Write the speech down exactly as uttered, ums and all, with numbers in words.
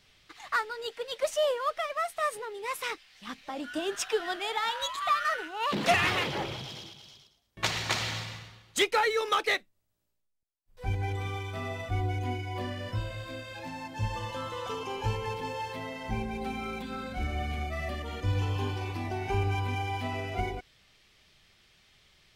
あの肉肉しい妖怪バスターズの皆さん、やっぱり天地くんを狙いに来たのね。次回を待て。